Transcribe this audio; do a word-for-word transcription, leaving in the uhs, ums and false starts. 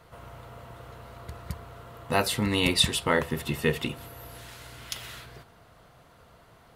That's from the Acerspire fifty fifty.